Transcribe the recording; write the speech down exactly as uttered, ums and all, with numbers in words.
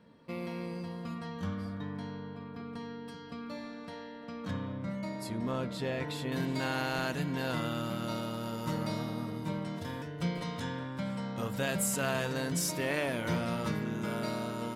Too much action, not enough of that silent stare of